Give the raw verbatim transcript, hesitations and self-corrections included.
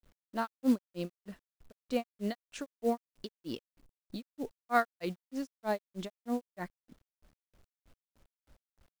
not only made, but damn natural-born idiot. You are, by Jesus Christ, in general rejected.